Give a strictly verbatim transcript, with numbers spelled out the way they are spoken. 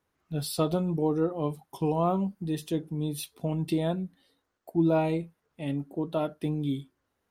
The southern border of Kluang District meets Pontian, Kulai and Kota Tinggi.